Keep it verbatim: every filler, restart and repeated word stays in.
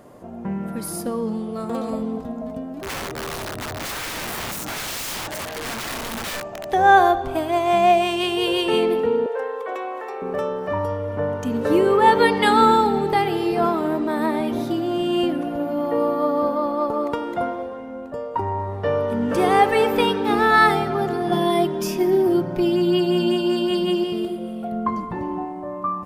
for so long. The pain. Did you ever know that you're my hero? And everything I would like to be.